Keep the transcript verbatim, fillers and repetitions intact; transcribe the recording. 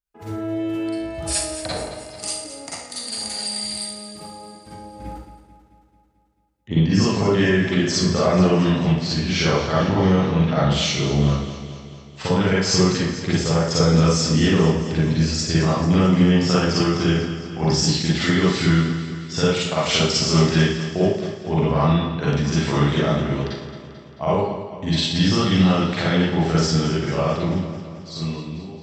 In dieser Folge geht es unter anderem um psychische Erkrankungen und Angststörungen. Vorneweg sollte gesagt sein, dass jeder, dem dieses Thema unangenehm sein sollte oder sich getriggert fühlt, selbst abschätzen sollte, ob oder wann er diese Folge anhört. Auch ist dieser Inhalt keine professionelle Beratung, sondern